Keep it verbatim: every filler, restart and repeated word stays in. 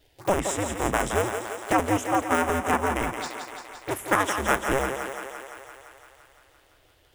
Preciso do Brasil que alguns mataram internamente. É fácil de ver.